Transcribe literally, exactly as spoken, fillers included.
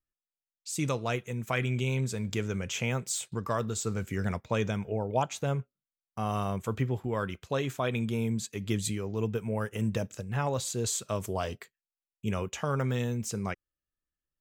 see the light in fighting games and give them a chance, regardless of if you're going to play them or watch them. Um, for people who already play fighting games, it gives you a little bit more in-depth analysis of like, you know, tournaments and like